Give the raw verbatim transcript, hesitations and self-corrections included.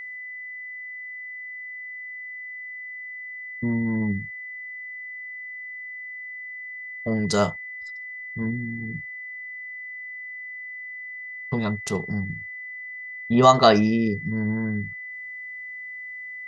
음, 공자. 음, 동양 쪽. 음. 이완과 이. 음,